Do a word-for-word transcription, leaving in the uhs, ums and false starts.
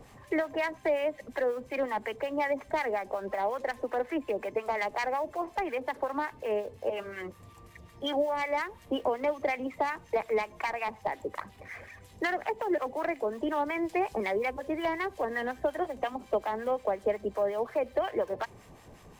lo que hace es producir una pequeña descarga contra otra superficie que tenga la carga opuesta y de esa forma eh, eh, iguala y, o neutraliza la, la carga estática. Esto ocurre continuamente en la vida cotidiana cuando nosotros estamos tocando cualquier tipo de objeto. Lo que pasa